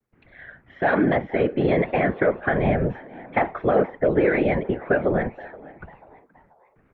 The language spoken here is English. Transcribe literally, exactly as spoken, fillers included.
Some Messapian anthroponyms have close Illyrian equivalents.